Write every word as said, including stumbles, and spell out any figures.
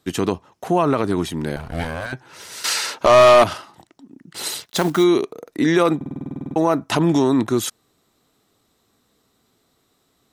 저도 코알라가 되고 싶네요. 예. 아, 참 그 일 년 동안 담근 그